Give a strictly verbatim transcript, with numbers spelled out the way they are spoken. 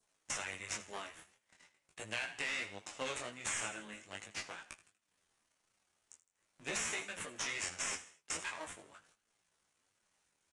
anxieties of life, and that day will close on you suddenly like a trap. This statement from Jesus is a powerful one.